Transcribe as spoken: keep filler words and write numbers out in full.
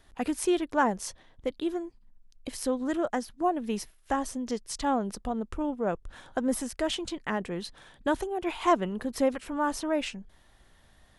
I could see at a glance that even if so little as one of these fastened its talons upon the cruel rope of Missus Gushington Andrews, nothing under heaven could save it from laceration.